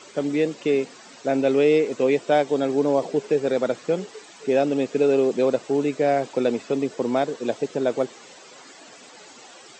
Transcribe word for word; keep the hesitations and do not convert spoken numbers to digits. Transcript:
también que la Andalue todavía está con algunos ajustes de reparación, quedando el Ministerio de, de Obras Públicas con la misión de informar en la fecha en la cual